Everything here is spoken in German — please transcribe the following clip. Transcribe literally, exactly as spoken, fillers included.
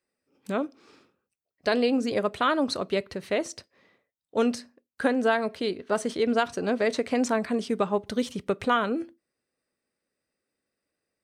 Ja? Dann legen Sie Ihre Planungsobjekte fest und können sagen, okay, was ich eben sagte, ne, welche Kennzahlen kann ich überhaupt richtig beplanen?